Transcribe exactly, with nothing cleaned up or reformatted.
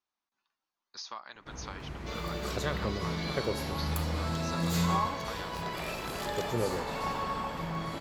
Es war eine Bezeichnung für eine Verkauft. Der Kunde wird.